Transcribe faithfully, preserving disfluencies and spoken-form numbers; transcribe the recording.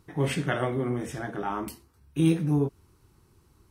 कोशिश कर रहा हूँ कि उनमें से ना कलाम एक दो